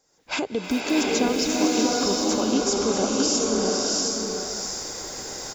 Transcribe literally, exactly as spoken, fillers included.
had the biggest jumps for, it pro- for its products.